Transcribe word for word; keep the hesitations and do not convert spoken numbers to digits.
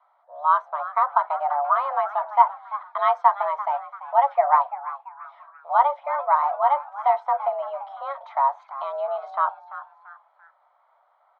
lost my crap like I did, or why am I so upset? And I stop and I say, what if you're right? What if you're right? What if there's something that you can't trust and you need to stop